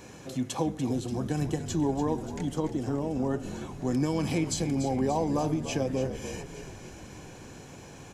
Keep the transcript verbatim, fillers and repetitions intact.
Utopianism. We're going to get to a world, utopia in her own word, where no one hates anymore. We all love each other.